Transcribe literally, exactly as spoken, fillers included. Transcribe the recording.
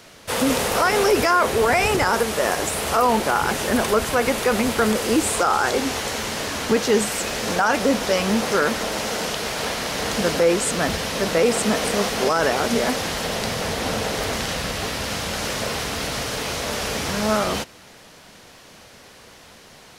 We finally got rain out of this. Oh gosh, and it looks like it's coming from the east side, which is not a good thing for the basement. The basement's with flood out here. Oh.